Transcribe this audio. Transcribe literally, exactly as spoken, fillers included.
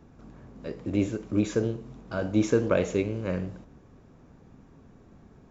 like this recent uh decent pricing and